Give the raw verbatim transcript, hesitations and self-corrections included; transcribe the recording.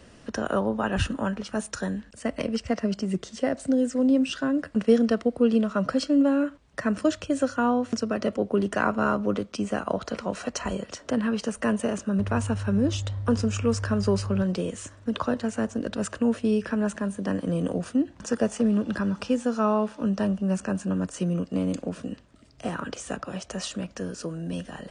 Für drei Euro war da schon ordentlich was drin. Seit einer Ewigkeit habe ich diese Kichererbsen-Risoni im Schrank. Und während der Brokkoli noch am Köcheln war, kam Frischkäse rauf. Und sobald der Brokkoli gar war, wurde dieser auch darauf verteilt. Dann habe ich das Ganze erstmal mit Wasser vermischt. Und zum Schluss kam Sauce Hollandaise. Mit Kräutersalz und etwas Knofi kam das Ganze dann in den Ofen. Circa zehn Minuten kam noch Käse rauf und dann ging das Ganze nochmal zehn Minuten in den Ofen. Ja, und ich sage euch, das schmeckte so mega lecker.